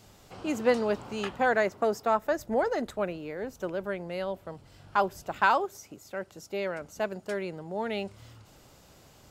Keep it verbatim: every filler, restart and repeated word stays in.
He's been with the Paradise Post Office more than twenty years, delivering mail from house to house. He starts his day around seven thirty in the morning.